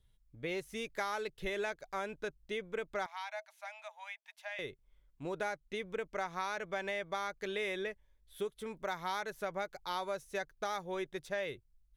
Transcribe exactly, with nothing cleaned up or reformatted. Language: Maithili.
बेसीकाल खेलक अन्त तीव्र प्रहारक सङ्ग होइत छै, मुदा तीव्र प्रहार बनयबाक लेल सूक्ष्म प्रहारसभक आवश्यकता होइत छै।